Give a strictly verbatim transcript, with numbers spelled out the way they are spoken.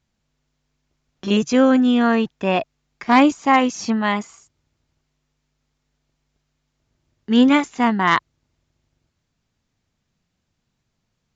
議場において開催します。皆様、